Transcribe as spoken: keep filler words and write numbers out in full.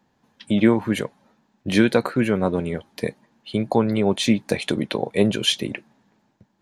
医療扶助、住宅扶助などによって貧困に陥った人々を援助している。